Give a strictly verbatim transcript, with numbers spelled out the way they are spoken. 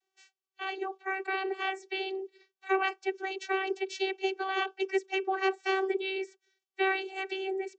Your program has been proactively trying to cheer people up because people have found the news very heavy in this